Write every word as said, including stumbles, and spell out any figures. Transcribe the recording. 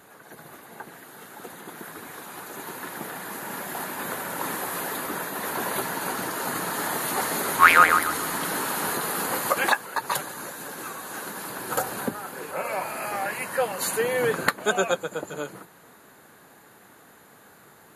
You can't steer it.